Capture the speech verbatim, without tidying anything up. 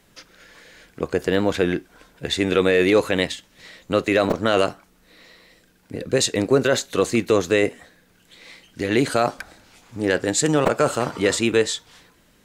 Los que tenemos el, el síndrome de Diógenes, no tiramos nada. Mira, ¿ves? Encuentras trocitos de, de lija. Mira, te enseño la caja y así ves